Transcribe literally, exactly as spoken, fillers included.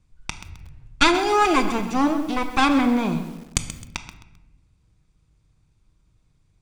Amiwo le dzodzom le tame nɛ.